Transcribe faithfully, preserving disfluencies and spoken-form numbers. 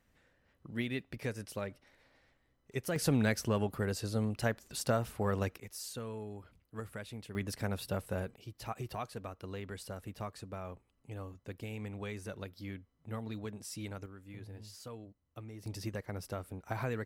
read it because it's like it's like some next level criticism type stuff where like it's so refreshing to read this kind of stuff that he ta- he talks about the labor stuff. He talks about, you know, the game in ways that like you normally wouldn't see in other reviews, mm-hmm. and it's so amazing to see that kind of stuff. And I highly recommend